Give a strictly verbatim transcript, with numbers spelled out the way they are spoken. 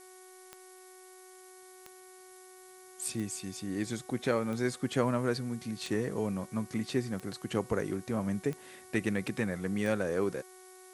Sí, sí, sí, eso he escuchado, no sé, he escuchado una frase muy cliché, o no, no cliché, sino que lo he escuchado por ahí últimamente, de que no hay que tenerle miedo a la deuda.